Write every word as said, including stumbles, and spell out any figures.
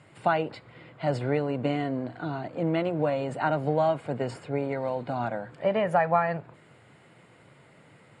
fight has really been, uh, in many ways, out of love for this three-year-old daughter. It is. I want